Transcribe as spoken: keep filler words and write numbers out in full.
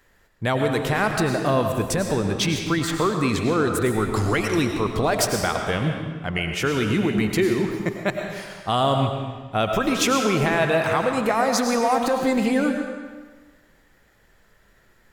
Now when the captain of the temple and the chief priests heard these words, they were greatly perplexed about them. I mean, surely you would be too. um, uh, pretty sure we had, uh, how many guys are we locked up in here?